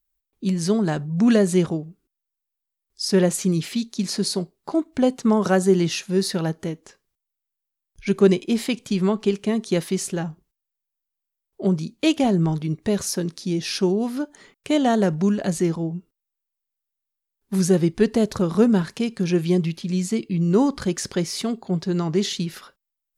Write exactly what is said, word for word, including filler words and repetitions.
Ils ont la boule à zéro. Cela signifie qu'ils se sont complètement rasé les cheveux sur la tête. Je connais effectivement quelqu'un qui a fait cela. On dit également d'une personne qui est chauve qu'elle a la boule à zéro. Vous avez peut-être remarqué que je viens d'utiliser une autre expression contenant des chiffres.